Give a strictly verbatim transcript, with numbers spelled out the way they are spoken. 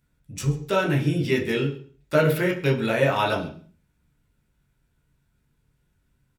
جھکتا نہیں یہ دل طرفِ قبلۂ عالم